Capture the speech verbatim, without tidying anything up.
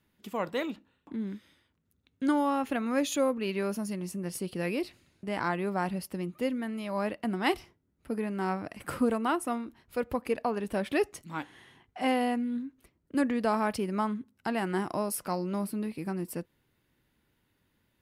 ikke får det til. Mm. Nå fremover så blir det jo sannsynligvis en del sykedager. Det er det jo hver høst og vinter, men i år enda mer, på grunn av korona, som for pokker aldri tar slutt. Nei. Um, når du da har Tidemann alene og skal noe som du ikke kan utsette,